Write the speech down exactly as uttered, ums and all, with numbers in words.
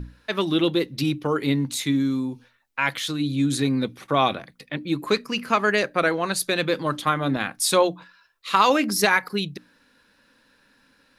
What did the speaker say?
dive a little bit deeper into actually using the product. And you quickly covered it, but I want to spend a bit more time on that. So how exactly